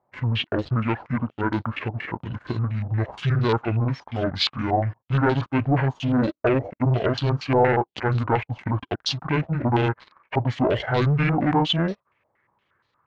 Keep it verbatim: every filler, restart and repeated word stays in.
Für mich auch mega schwierig, weil dadurch habe ich halt meine Family noch viel mehr vermisst, glaube ich, ja. Wie war das bei dir? Hast du auch im Auslandsjahr dran gedacht, das vielleicht abzubrechen oder hattest du auch Heimweh oder so?